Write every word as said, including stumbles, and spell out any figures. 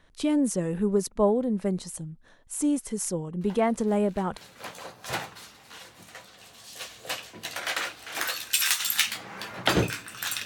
Jianzhou, who was bold and venturesome, seized his sword and began to lay about.